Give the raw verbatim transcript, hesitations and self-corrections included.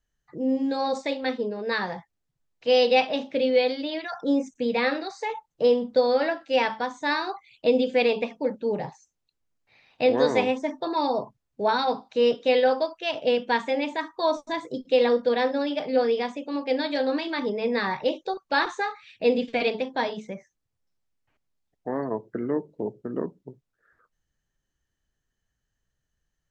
no se imaginó nada, que ella escribió el libro inspirándose en todo lo que ha pasado en diferentes culturas. Entonces Wow. eso es como, wow, qué, qué loco que eh, pasen esas cosas y que la autora no diga, lo diga así como que no, yo no me imaginé nada. Esto pasa en diferentes países. Wow, qué loco, qué loco.